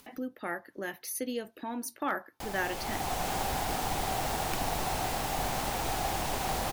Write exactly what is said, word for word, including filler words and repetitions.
JetBlue Park left City of Palms Park without a tent.